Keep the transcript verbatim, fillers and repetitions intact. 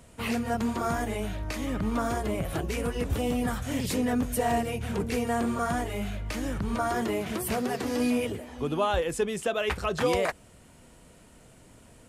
حلمنا بماني ماني غنديرو اللي بغينا جينا من التالي ودينا الماني ماني سهرنا بالليل. Goodbye S M I Islam على Radio.